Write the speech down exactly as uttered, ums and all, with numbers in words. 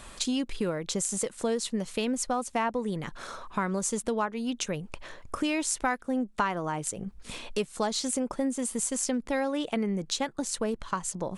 to you pure, just as it flows from the famous wells of Abilene, harmless as the water you drink, clear, sparkling, vitalizing. It flushes and cleanses the system thoroughly and in the gentlest way possible.